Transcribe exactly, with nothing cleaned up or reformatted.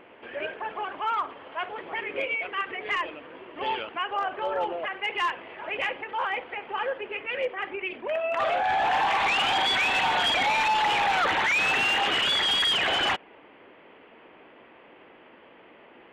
دیکتاتورها و مستبدین مملکت روز مواضع رو روشن بگن بگن که ما استبداد رو دیگه نمیپذیریم.